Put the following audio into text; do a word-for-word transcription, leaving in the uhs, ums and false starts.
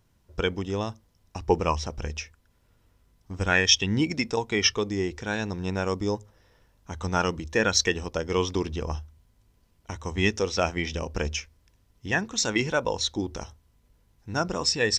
Prebudila a pobral sa preč. Vraj ešte nikdy toľkej škody jej krajanom nenarobil, ako narobí teraz, keď ho tak rozdurdila. Ako vietor zahvížďal preč. Janko sa vyhrabal z kúta. Nabral si aj z